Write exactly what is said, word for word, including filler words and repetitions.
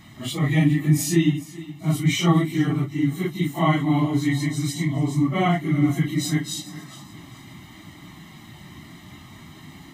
So again, you can see, as we show it here, that the fifty-five model is these existing holes in the back, and then the fifty-six